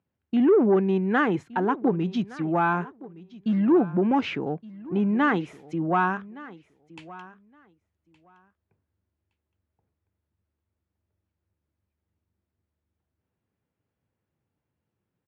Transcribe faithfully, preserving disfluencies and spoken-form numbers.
Ìlú wo ni Nice alápò méjì ti wá? Ìlú Ògbómọ̀ṣọ́ ni Nice ti wá.